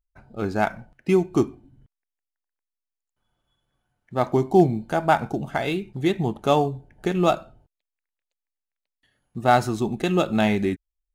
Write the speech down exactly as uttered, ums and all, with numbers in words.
ở dạng tiêu cực. Và cuối cùng các bạn cũng hãy viết một câu kết luận và sử dụng kết luận này để